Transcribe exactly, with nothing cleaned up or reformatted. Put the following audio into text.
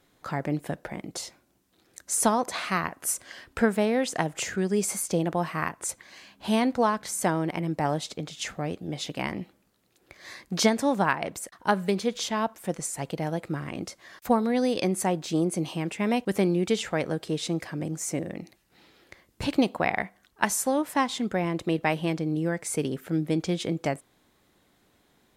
carbon footprint. Salt Hats, purveyors of truly sustainable hats, hand-blocked, sewn, and embellished in Detroit, Michigan. Gentle Vibes, a vintage shop for the psychedelic mind, formerly inside Jeans in Hamtramck with a new Detroit location coming soon. Picnic Wear, a slow fashion brand made by hand in New York City from vintage and dead.